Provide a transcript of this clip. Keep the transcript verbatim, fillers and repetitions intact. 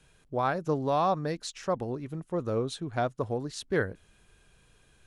Why the law makes trouble even for those who have the Holy Spirit.